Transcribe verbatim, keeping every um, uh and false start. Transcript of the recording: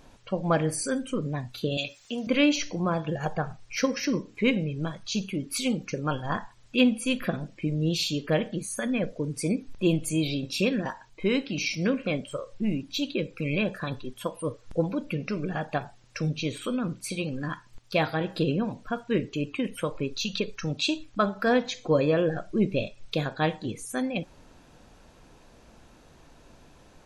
Tokmar Santu Nanke, Indresh Kumar Latang, Shokshu Pumima Chitu Trim Tremala, Denzi Kang Pumi Shikar Isane Kunzin, Denzi Rinchela, Pöki Shnulenzo, Yu Chike Punle Kanki Tsokso, Kombutundu Latang, Tungji Sunam Tsiringla, Kyakar Keyong, Pakbu Detu Tsope Chike Tungchi, Bankaj Goyala Ube, Kyakar Ki Sane